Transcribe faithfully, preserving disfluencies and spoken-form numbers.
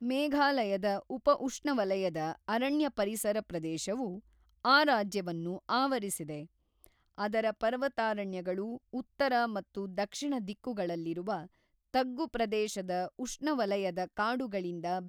ಮೇಘಾಲಯದ ಉಪ-ಉಷ್ಣವಲಯದ ಅರಣ್ಯ ಪರಿಸರ ಪ್ರದೇಶವು ಆ ರಾಜ್ಯವನ್ನು ಆವರಿಸಿದೆ, ಅದರ ಪರ್ವತಾರಣ್ಯಗಳು ಉತ್ತರ ಮತ್ತು ದಕ್ಷಿಣ ದಿಕ್ಕುಗಳಲ್ಲಿರುವ ತಗ್ಗು ಪ್ರದೇಶದ ಉಷ್ಣವಲಯದ ಕಾಡುಗಳಿಂದ